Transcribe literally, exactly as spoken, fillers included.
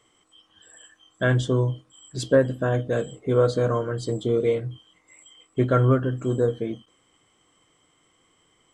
And so, despite the fact that he was a Roman centurion, he converted to the faith.